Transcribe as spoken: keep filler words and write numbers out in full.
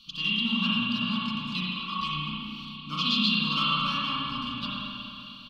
Este último para internet, que por cierto no tengo. No sé si se podrá comprar en alguna tienda.